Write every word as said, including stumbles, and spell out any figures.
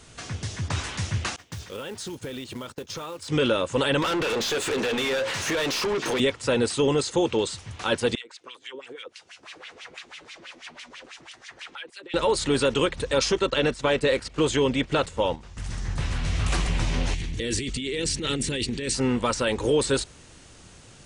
Rein zufällig machte Charles Miller von einem anderen Schiff in der Nähe für ein Schulprojekt seines Sohnes Fotos, als er die Explosion hört. Als er den Auslöser drückt, erschüttert eine zweite Explosion die Plattform. Er sieht die ersten Anzeichen dessen, was ein großes